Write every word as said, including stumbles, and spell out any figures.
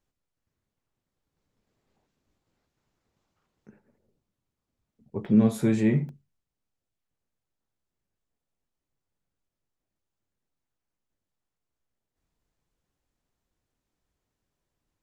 音の数字。